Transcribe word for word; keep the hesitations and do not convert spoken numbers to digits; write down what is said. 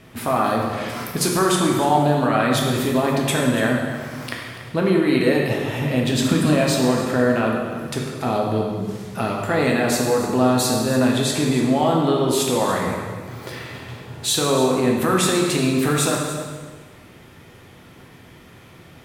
five. It's a verse we've all memorized, but if you'd like to turn there, let me read it and just quickly ask the Lord in prayer, and I to, uh, will uh, pray and ask the Lord to bless, and then I just give you one little story. So in verse eighteen, first